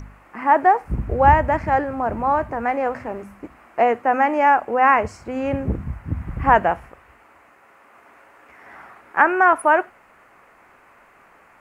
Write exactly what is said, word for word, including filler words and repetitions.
هدف ودخل مرماه تمانية وعشرين هدف. أما فرق